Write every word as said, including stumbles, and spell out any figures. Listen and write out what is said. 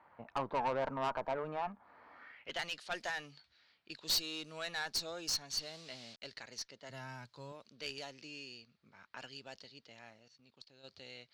autogobernua Katalunian. Eta nik faltan ikusi nuen atzo izan zen eh, elkarrizketarako deialdi ba, argi bat egitea, ez? Nik uste dut eh,